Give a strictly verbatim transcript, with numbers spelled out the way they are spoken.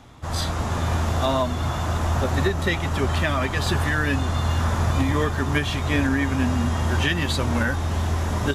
Um, but they didn't take into account, I guess if you're in New York or Michigan or even in Virginia somewhere,